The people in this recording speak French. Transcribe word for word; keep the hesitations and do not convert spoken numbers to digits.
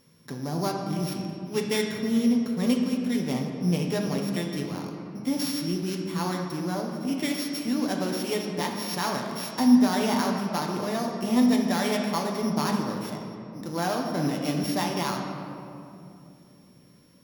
Glow Up Easy with their clean, clinically proven Mega Moisture Duo. This seaweed-powered duo features two of Osea's best sellers, Undaria Algae Body Oil and Undaria Collagen Body Lotion. Glow from the inside out.